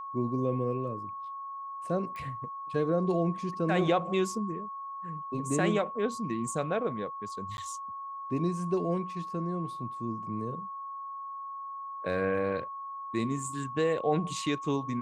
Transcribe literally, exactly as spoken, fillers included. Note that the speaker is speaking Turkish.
Google'lamaları lazım. Sen çevrende on kişi Sen tanıdığın yapmıyorsun diye. Sen Deniz, yapmıyorsun diye. İnsanlar da mı yapmıyor sanıyorsun? Denizli'de on kişi tanıyor musun Tool dinleyen? Ee, Denizli'de on kişiye Tool